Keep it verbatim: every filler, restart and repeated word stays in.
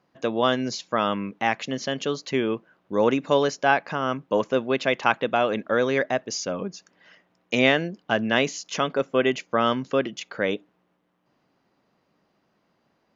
The ones from Action Essentials two, roadie polis dot com, both of which I talked about in earlier episodes, and a nice chunk of footage from Footage Crate.